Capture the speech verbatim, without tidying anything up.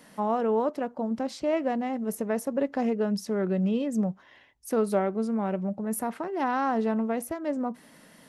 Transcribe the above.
Uma hora ou outra a conta chega, né? Você vai sobrecarregando seu organismo, seus órgãos uma hora vão começar a falhar, já não vai ser a mesma